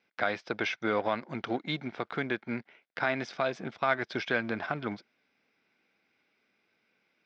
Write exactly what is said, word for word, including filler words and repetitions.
Geisterbeschwörern und Druiden verkündeten, keinesfalls in Frage zu stellenden Handlungs